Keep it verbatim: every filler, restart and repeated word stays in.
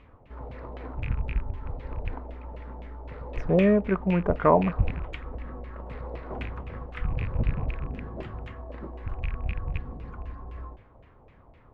Sempre com muita calma.